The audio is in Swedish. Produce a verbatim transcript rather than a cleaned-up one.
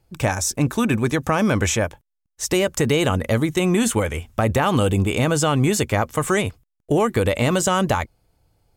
included with your Prime membership. Stay up to date on everything newsworthy by downloading the Amazon Music app for free or go to amazon dot com.